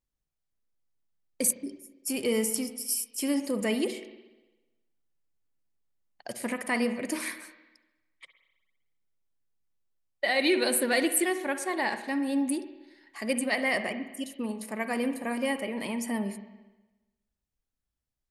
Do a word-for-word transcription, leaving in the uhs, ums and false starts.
ست- ست- ستودنت اوف ذا يير. اتفرجت عليه برضه. تقريبا، اصل بقالي كتير ما اتفرجتش على افلام هندي. الحاجات دي بقى لا بقالي كتير متفرجه عليها متفرجه عليها تقريبا ايام ثانوي.